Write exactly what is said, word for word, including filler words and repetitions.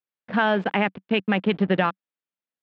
'Cause I have to take my kid to the doc